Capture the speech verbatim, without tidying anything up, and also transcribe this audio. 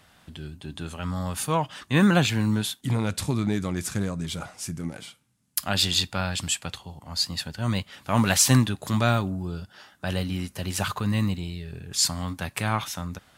de, de, de vraiment fort. Mais même là, je me... Il en a trop donné dans les trailers déjà, c'est dommage. Ah, j'ai, j'ai pas, je me suis pas trop renseigné sur les trailers, mais par exemple, la scène de combat où euh, bah, là, les, t'as les Harkonnen et les euh, Sandakar, Sand...